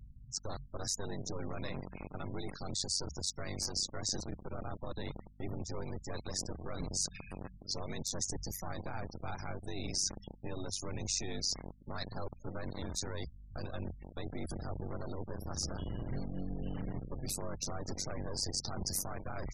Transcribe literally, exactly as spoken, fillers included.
but I still enjoy running, and I'm really conscious of the strains and stresses we put on our body, even during the gentlest of runs. So I'm interested to find out about how these heel-less running shoes might help prevent injury and, and maybe even help me run a little bit faster. But before I try to train us, it's time to find out